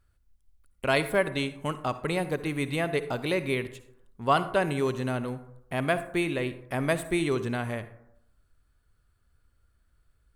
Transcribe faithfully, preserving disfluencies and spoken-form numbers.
ਟ੍ਰਾਈਫ਼ੈੱਡ ਦੀ ਹੁਣ ਆਪਣੀਆਂ ਗਤੀਵਿਧੀਆਂ ਦੇ ਅਗਲੇ ਗੇੜ 'ਚ ਵਨ ਧਨ ਯੋਜਨਾ ਨੂੰ ਐੱਮ ਐੱਫ ਪੀ ਲਈ ਐੱਮ ਐੱਸ ਪੀ ਯੋਜਨਾ ਹੈ।